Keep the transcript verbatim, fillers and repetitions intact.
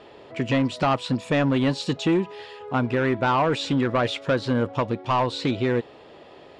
Doctor James Dobson Family Institute. I'm Gary Bauer, Senior Vice President of Public Policy here at